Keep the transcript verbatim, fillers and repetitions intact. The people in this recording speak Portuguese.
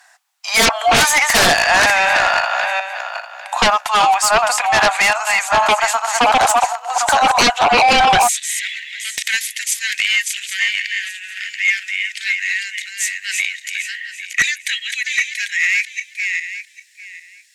E a música, é, quando tu escuta a primeira vez, aí vai pra prestando atenção na música, música não é de amor. Ele é tão bonito, né?